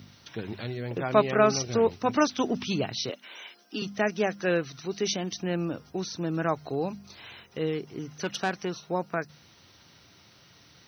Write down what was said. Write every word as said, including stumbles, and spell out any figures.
ani rękami, po prostu, ani po prostu upija się. I tak jak w dwa tysiące ósmym roku co czwarty chłopak